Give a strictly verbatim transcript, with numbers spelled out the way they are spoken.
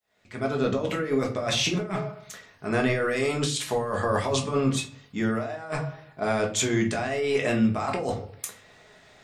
He committed adultery with Bathsheba, and then he arranged for her husband Uriah uh, to die in battle.